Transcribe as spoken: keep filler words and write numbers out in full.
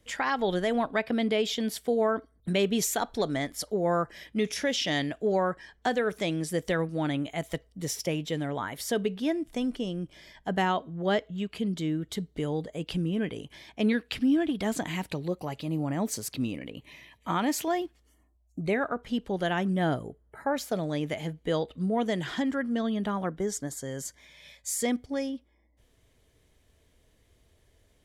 travel? Do they want recommendations for maybe supplements or nutrition or other things that they're wanting at the, the stage in their life? So begin thinking about what you can do to build a community. And your community doesn't have to look like anyone else's community. Honestly, there are people that I know personally that have built more than one hundred million dollars businesses simply